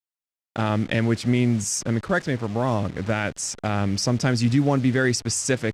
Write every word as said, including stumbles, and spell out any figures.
Um, and which means, I mean, correct me if I'm wrong, that um, sometimes you do want to be very specific